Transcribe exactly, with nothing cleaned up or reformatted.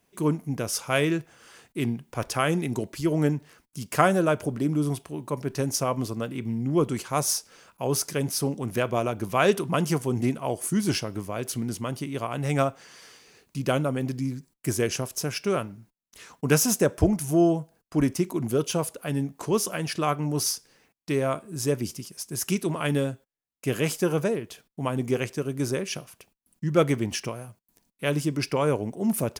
gründen das Heil in Parteien, in Gruppierungen, die keinerlei Problemlösungskompetenz haben, sondern eben nur durch Hass, Ausgrenzung und verbaler Gewalt und manche von denen auch physischer Gewalt, zumindest manche ihrer Anhänger, die dann am Ende die Gesellschaft zerstören. Und das ist der Punkt, wo Politik und Wirtschaft einen Kurs einschlagen muss, der sehr wichtig ist. Es geht um eine gerechtere Welt, um eine gerechtere Gesellschaft. Übergewinnsteuer, ehrliche Besteuerung, Umverteilung.